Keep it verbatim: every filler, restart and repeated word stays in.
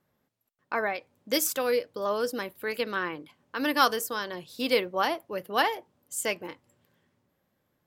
Alright, this story blows my freaking mind. I'm gonna call this one a heated what with what segment.